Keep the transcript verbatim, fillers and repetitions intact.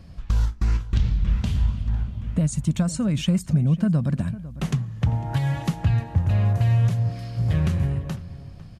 deset je časova i šest minuta, dobar dan.